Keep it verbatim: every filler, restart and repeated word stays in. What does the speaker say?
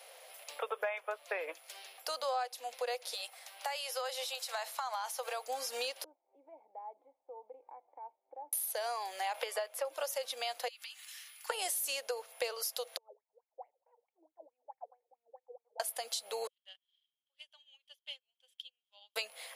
Tudo bem, e você? Tudo ótimo por aqui. Thaís, hoje a gente vai falar sobre alguns mitos e verdades sobre a castração, né? Apesar de ser um procedimento aí bem conhecido pelos tutores, bastante dúvida, porque são muitas perguntas que envolvem